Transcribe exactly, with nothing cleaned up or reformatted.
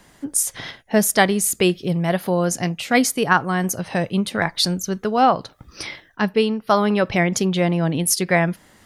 Her studies speak in metaphors and trace the outlines of her interactions with the world. I've been following your parenting journey on Instagram.